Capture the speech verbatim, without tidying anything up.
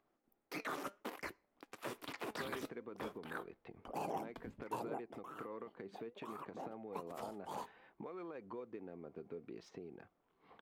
To joj treba dugo moliti. Majka starozavjetnog proroka i svećenika Samuela, Ana, molila je godinama da dobije sina.